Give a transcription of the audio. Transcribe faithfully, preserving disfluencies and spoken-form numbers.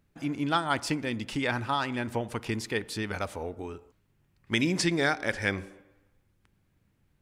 En, en lang række ting, der indikerer, at han har en eller anden form for kendskab til, hvad der er foregået. Men en ting er, at han